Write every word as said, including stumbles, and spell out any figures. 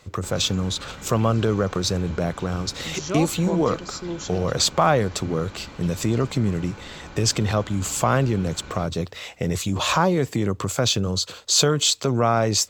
professionals from underrepresented backgrounds. If you work or aspire to work in the theater community, this can help you find your next project. And if you hire theater professionals, search the RISE